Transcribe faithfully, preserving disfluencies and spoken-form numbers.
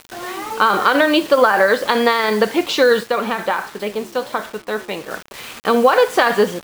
um, underneath the letters, and then the pictures don't have dots, but they can still touch with their finger. And what it says is,